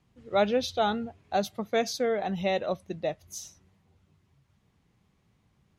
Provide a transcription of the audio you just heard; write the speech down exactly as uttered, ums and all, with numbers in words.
Rajasthan as professor and head of the Depts.